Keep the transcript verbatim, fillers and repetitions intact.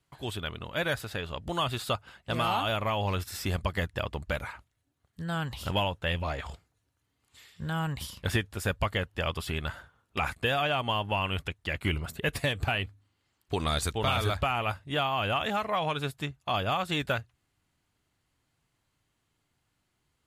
Joku siinä minun edessä seisoo punaisissa ja Joo. mä ajan rauhallisesti siihen pakettiauton perään. Noniin. Ne valot ei vaihu. Noniin. Ja sitten se pakettiauto siinä lähtee ajamaan vaan yhtäkkiä kylmästi eteenpäin. Punaiset, Punaiset päällä. päällä. Ja ajaa ihan rauhallisesti. Ajaa siitä